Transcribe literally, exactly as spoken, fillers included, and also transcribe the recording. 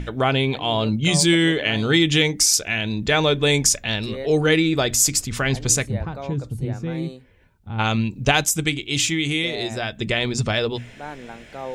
running on Yuzu and Ryujinx and download links and already like sixty frames per second patches for P C. Um, that's the big issue here, is that the game is available